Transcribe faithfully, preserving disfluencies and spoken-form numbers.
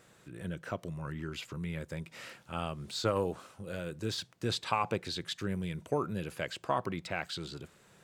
in a couple more years for me, I think. Um, so uh, this this topic is extremely important. It affects property taxes. It